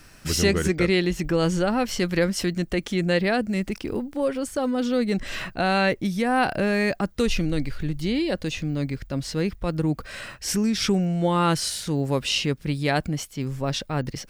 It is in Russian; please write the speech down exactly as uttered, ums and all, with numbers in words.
Всех загорелись так. глаза, все прям сегодня такие нарядные, такие, о боже, сам Ожогин. А, я э, от очень многих людей, от очень многих там своих подруг слышу массу вообще приятностей в ваш адрес.